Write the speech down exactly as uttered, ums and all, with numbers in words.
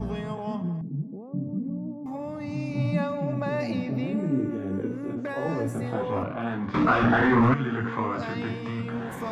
And I really look forward to Big Deep.